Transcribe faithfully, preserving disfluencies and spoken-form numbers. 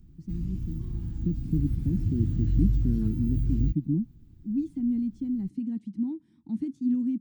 Cette revue de presse, ce chiffre, il l'a fait gratuitement ? Oui, Samuel Etienne l'a fait gratuitement. En fait, il aurait